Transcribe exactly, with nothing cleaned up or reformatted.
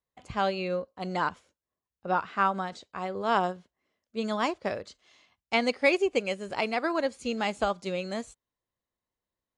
tell you enough about how much I love being a life coach. And the crazy thing is, is I never would have seen myself doing this